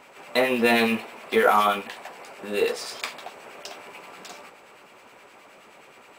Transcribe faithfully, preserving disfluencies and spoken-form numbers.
and then you're on this.